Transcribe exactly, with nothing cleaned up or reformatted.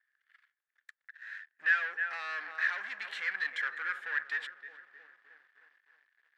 Now, um, how he became an interpreter for indigenous...